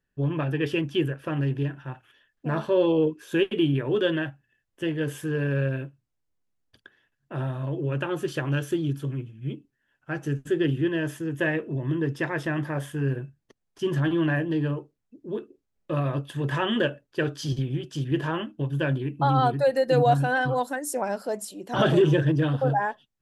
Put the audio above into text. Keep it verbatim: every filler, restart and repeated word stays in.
我们把这个先记着放在一边哈。然后水里游的呢，这个是啊、呃，我当时想的是一种鱼，而且这个鱼呢是在我们的家乡，它是经常用来那个煨呃煮汤的，叫鲫鱼鲫鱼汤。我不知道你你啊，你对对对，我很你我很喜欢喝鲫鱼汤，啊，对，你也很喜欢喝。后来